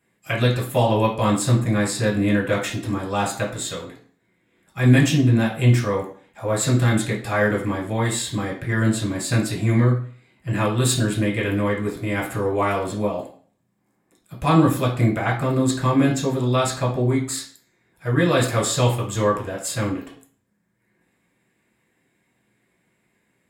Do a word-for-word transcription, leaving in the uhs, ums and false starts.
I'd like to follow up on something I said in the introduction to my last episode. I mentioned in that intro how I sometimes get tired of my voice, my appearance, and my sense of humor, and how listeners may get annoyed with me after a while as well. Upon reflecting back on those comments over the last couple weeks, I realized how self-absorbed that sounded.